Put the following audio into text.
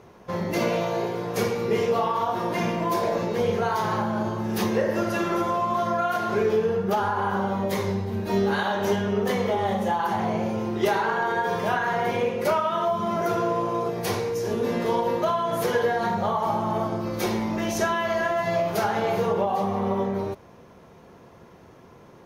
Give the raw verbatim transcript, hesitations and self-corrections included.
มีบอกมีพูดมีกล่าวและก็จะรู้ว่ารักหรือเปล่าอาจจะไม่แน่ใจอยากให้เขารู้ถึงคงต้องแสดงออกไม่ใช่ให้ใครก็บอก